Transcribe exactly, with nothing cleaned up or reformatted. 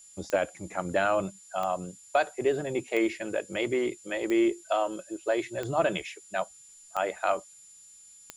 that can come down, um, but it is an indication that maybe maybe um, inflation is not an issue. Now, I have